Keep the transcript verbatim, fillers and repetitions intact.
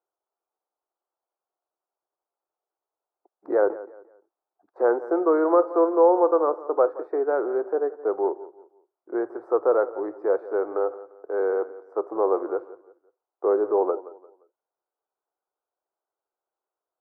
Yani kendisini doyurmak zorunda olmadan aslında başka şeyler üreterek de bu, üretip satarak bu ihtiyaçlarını e, satın alabilir. Böyle de olabilir.